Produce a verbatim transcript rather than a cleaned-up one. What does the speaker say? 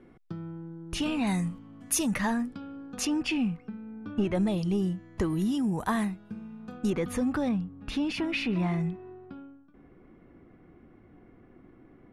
天然、健康、精致，你的美丽独一无二，你的尊贵天生使然。